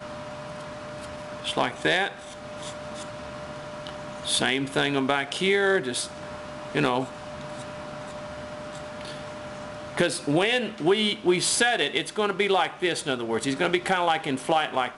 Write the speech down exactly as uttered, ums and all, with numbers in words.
Just like that. Same thing on back here, just, you know. Because when we, we set it, it's going to be like this, in other words. He's going to be kind of like in flight like